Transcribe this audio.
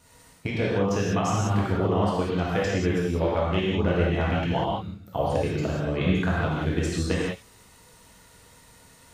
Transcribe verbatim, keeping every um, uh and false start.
Hintergrund sind massenhafte Corona-Ausbrüche nach Festivals wie Rock am Ring oder den Hermit One. Außerdem ist eine neue Impfkampagne für bis zu sechzig